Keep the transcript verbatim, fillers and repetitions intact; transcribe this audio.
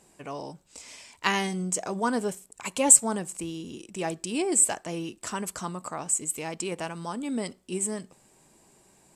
at all. And one of the, I guess one of the, the ideas that they kind of come across is the idea that a monument isn't